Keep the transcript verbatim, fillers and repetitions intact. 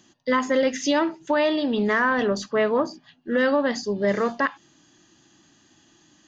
La selección fue eliminada de los Juegos luego de su derrota ante Argentina.